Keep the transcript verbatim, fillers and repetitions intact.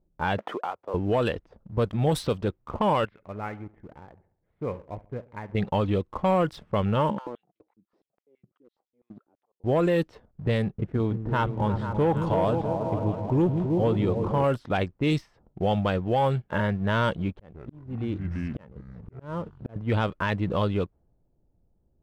add to Apple Wallet, but most of the cards allow you to add. So after adding all your cards, from now on, Wallet, then if you tap on store cards, it will group all your cards like this, one by one, and now you can easily scan it. Now that you have added all your